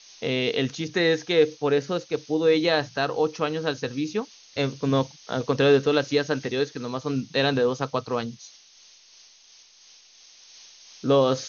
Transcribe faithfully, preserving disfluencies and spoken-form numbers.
Eh, el chiste es que por eso es que pudo ella estar ocho años al servicio, eh, no, al contrario de todas las I As anteriores que nomás son, eran de dos a cuatro años. Los